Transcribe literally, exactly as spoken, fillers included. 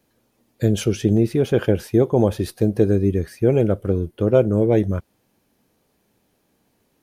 En sus inicios ejerció como asistente de dirección en la productora Nueva Imagen.